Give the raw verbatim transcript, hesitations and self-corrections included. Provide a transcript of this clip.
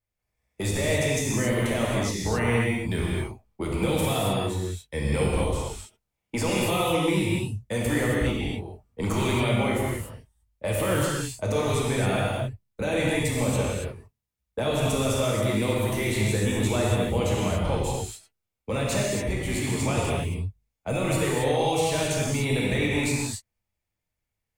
His dad's Instagram account is brand new, with no followers and no posts. He's only following me and three other people, including my boyfriend. At first, I thought it was a bit odd, but I didn't think too much of it. That was until I started getting notifications that he was liking a bunch of my posts. When I checked the pictures he was liking, I noticed they were all shots of me in a bathing suit.